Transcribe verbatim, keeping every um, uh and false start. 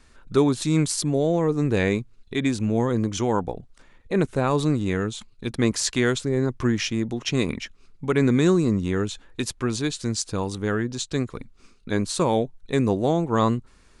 Though it seems smaller than they, it is more inexorable. In a thousand years, it makes scarcely an appreciable change, but in a million years, its persistence tells very distinctly. And so, in the long run,